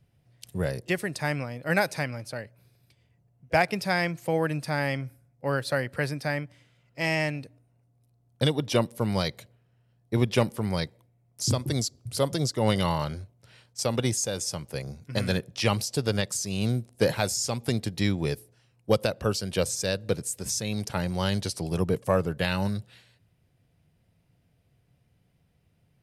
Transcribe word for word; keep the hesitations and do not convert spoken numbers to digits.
Right. Different timeline, or not timeline, sorry. Back in time, forward in time, or sorry, present time. And and it would jump from like, it would jump from like something's something's going on. Somebody says something, mm-hmm. and then it jumps to the next scene that has something to do with what that person just said, but it's the same timeline, just a little bit farther down.